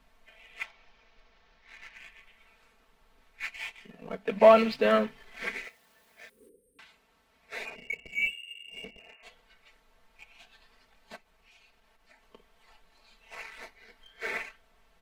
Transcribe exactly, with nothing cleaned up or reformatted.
Wipe the bottoms down.